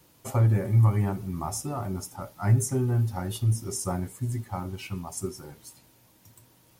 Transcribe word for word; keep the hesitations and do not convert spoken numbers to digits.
Der Fall der invarianten Masse eines einzelnen Teilchens ist seine physikalische Masse selbst.